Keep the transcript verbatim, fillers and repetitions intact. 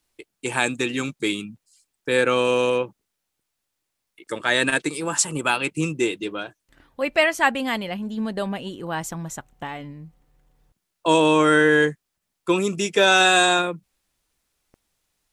i-handle yung pain. Pero kung kaya nating iwasan, eh, bakit hindi, di ba? Uy, pero sabi nga nila, hindi mo daw maiiwasang masaktan. Or kung hindi ka